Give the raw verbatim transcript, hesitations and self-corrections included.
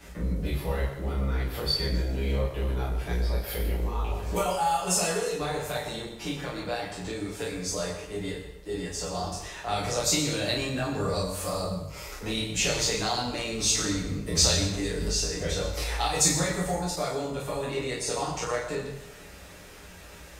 Before, when I first came to New York, doing other things like figure modeling. Well, uh, listen, I really admire the fact that you keep coming back to do things like Idiot, Idiot Savants, because uh, I've seen you in any number of uh, the, shall we say, non-mainstream exciting theater this city. So, uh, it's a great performance by Willem Dafoe in Idiot Savant, directed